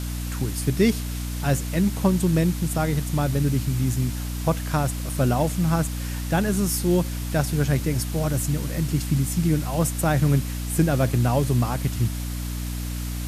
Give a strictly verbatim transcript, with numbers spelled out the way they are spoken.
Tools. Für dich als Endkonsumenten, sage ich jetzt mal, wenn du dich in diesem Podcast verlaufen hast, dann ist es so, dass du wahrscheinlich denkst, boah, das sind ja unendlich viele Siegel und Auszeichnungen, sind aber genauso Marketing